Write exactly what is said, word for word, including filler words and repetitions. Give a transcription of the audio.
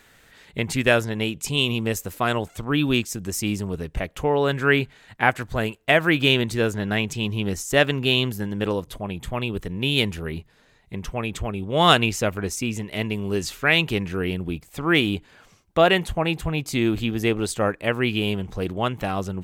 In two thousand eighteen, he missed the final three weeks of the season with a pectoral injury. After playing every game in two thousand nineteen, he missed seven games in the middle of twenty twenty with a knee injury. In twenty twenty-one, he suffered a season-ending Liz Frank injury in week three, but in twenty twenty-two, he was able to start every game and played one thousand